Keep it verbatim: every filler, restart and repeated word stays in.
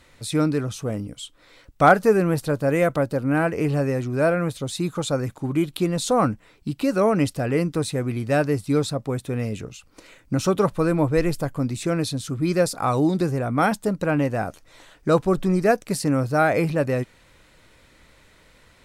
de los sueños. Parte de nuestra tarea paternal es la de ayudar a nuestros hijos a descubrir quiénes son y qué dones, talentos y habilidades Dios ha puesto en ellos. Nosotros podemos ver estas condiciones en sus vidas aún desde la más temprana edad. La oportunidad que se nos da es la de